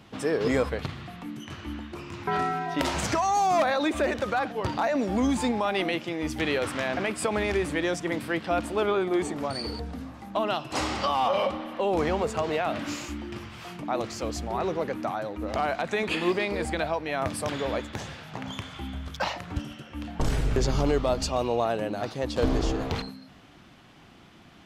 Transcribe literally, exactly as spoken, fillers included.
Dude. You go first. Jeez. Let's go! At least I hit the backboard. I am losing money making these videos, man. I make so many of these videos giving free cuts, literally losing money. Oh no. Oh, oh he almost helped me out. I look so small. I look like a dial, bro. All right, I think moving is gonna help me out, so I'm gonna go like... There's a hundred bucks on the line right now. I can't choke this shit.